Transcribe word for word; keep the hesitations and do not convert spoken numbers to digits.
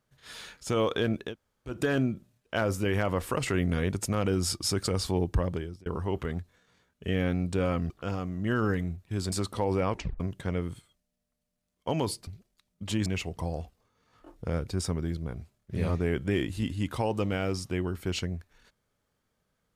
So, and it, but then as they have a frustrating night, it's not as successful probably as they were hoping. And um, um, mirroring his insist calls out some kind of almost G's initial call uh, to some of these men. You yeah. know, they, they he, he called them as they were fishing.